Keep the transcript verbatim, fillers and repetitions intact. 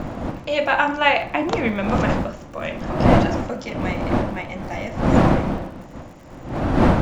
Eh but I'm like I need to remember my first point how can I just forget my my entire first point